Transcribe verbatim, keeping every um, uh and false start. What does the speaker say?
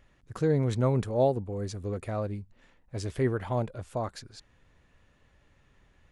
The clearing was known to all the boys of the locality as a favorite haunt of foxes.